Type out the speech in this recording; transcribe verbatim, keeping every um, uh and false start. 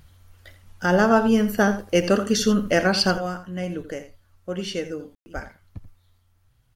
Alaba bientzat etorkizun errazagoa nahi luke, horixe du ipar.